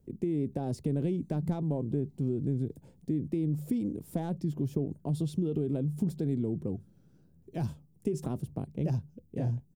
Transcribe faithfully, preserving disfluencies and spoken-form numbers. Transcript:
det, der er skænderi, der er kamp om det, du ved, det, det, det er en fin, fair diskussion, og så smider du et eller andet fuldstændig low blow. Ja. Det er et straffespark, ikke? Ja, ja.